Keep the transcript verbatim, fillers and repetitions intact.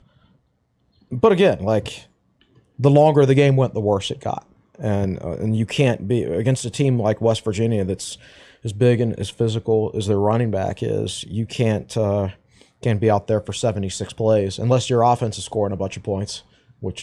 But again, like, the longer the game went, the worse it got. And uh, and you can't be against a team like West Virginia that's as big and as physical as their running back is. You can't uh, can't be out there for seventy-six plays unless your offense is scoring a bunch of points, which